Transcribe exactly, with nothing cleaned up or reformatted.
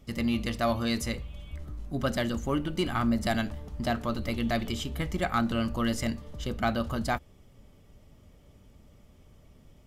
যেতে নির্দেশ দেওয়া হয়েছে। উপাচার্য ফরিদউদ্দিন আহমেদ জানান, যার পদত্যাগের দাবিতে শিক্ষার্থীরা আন্দোলন করেছেন সেই প্রাধ্যক্ষ